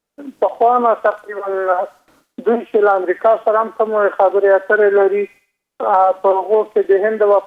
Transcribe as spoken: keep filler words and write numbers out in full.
پخوا نه تقریبا دوی چې له امریکا سره هم کومې خبرې اترې لري په هغو کې د هند